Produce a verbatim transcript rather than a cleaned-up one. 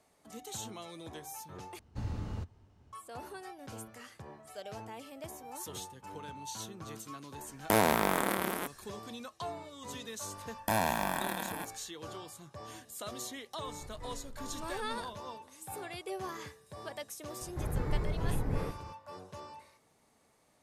出てしまうのです。そうなのですか。それは大変ですわ。そしてこれも真実なのですが、この国の王子でして、どうでしょう美しいお嬢さん、寂しい王子とお食事でも、まあ、それでは私も真実を語りますね。